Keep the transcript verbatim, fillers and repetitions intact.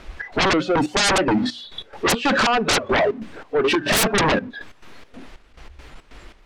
What are some infirmities? What's your conduct like? What's your temperament?